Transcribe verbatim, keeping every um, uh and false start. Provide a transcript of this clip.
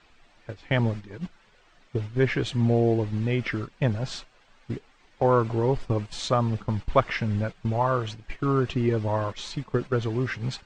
as Hamlet did, the vicious mole of nature in us, the o'ergrowth of some complexion that mars the purity of our secret resolutions,